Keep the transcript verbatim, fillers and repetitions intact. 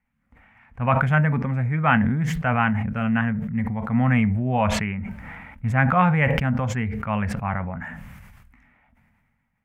Tai vaikka sä näet jonkun tämmöisen hyvän ystävän, jota on nähnyt niin kuin vaikka moniin vuosiin, niin sehän kahvihetki on tosi kallisarvoinen.